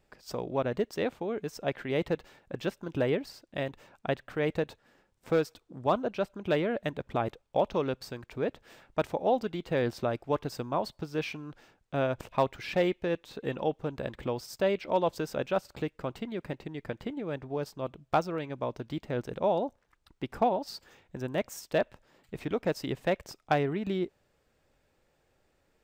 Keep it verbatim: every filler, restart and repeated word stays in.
So what I did therefore is I created adjustment layers, and I created first one adjustment layer and applied auto lip sync to it. But for all the details like what is a mouse position, uh, how to shape it in opened and closed stage, all of this, I just click continue, continue, continue, and was not bothering about the details at all, because in the next step, if you look at the effects, I really